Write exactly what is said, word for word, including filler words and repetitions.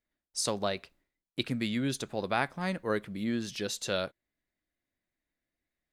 So like it can be used to pull the back line, or it can be used just to